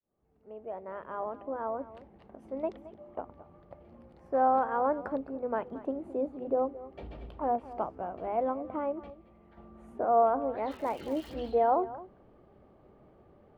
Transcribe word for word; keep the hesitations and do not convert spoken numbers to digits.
maybe an hour, two hours. That's the next video. So I want to continue my eating series video. I stopped a very long time. So I hope you guys like this video.